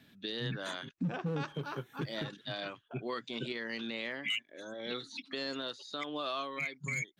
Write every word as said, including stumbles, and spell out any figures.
bit, uh, and uh, working here and there. Uh, it's been a somewhat all right break.